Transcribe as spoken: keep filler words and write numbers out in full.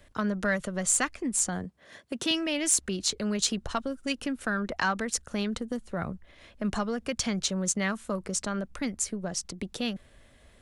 On the birth of a second son, the king made a speech in which he publicly confirmed Albert's claim to the throne, and public attention was now focused on the prince who was to be king.